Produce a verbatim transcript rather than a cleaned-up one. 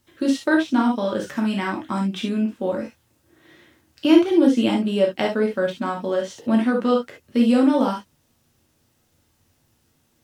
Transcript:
whose first novel is coming out on June fourth. Antin was the envy of every first novelist when her book, The Yonalath